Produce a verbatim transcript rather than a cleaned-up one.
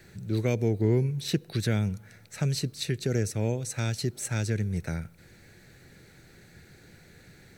누가복음 십구 장 삼십칠 절에서 사십사 절입니다.